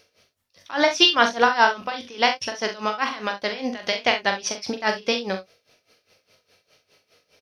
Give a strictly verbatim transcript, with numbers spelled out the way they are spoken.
Alles viimasel ajal on Balti lätlased oma vähemate vendade edendamiseks midagi teinud.